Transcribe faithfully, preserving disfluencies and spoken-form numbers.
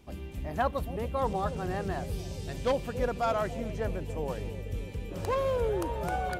and help us make our mark on M S. And don't forget about our huge inventory. Woo!